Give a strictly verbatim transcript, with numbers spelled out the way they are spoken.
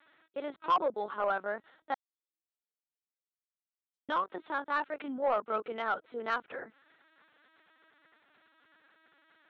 It is probable, however, that not the South African War broken out soon after.